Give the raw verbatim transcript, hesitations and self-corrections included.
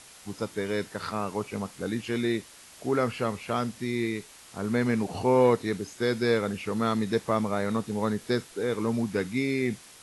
קבוצת תרד, ככה הרושם הכללי שלי, כולם שם שנתי, על מי מנוחות, יהיה בסדר, אני שומע מדי פעם רעיונות עם רוני טסלר, לא מודאגים,